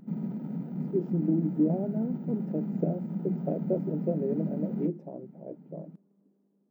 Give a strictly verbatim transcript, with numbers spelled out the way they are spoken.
Zwischen Louisiana und Texas betreibt das Unternehmen eine Ethan-Pipeline.